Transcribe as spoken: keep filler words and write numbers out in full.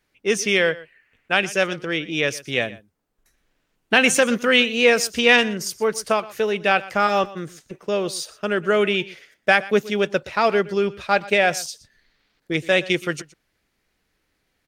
is here. ninety-seven point three E S P N. ninety-seven point three E S P N, sports talk philly dot com. Close, Hunter Brody, back with you with the Powder Blue podcast. We thank you for